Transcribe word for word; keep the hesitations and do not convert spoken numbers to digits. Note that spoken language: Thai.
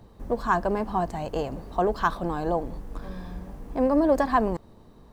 ลูกค้าก็ไม่พอใจเอมเพราะลูกค้าเขาน้อยลงเอมก็ไม่รู้จะทำยังไง